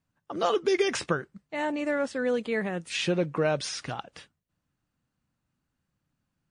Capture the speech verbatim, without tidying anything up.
I'm not a big expert. Yeah, neither of us are really gearheads. Should have grabbed Scott.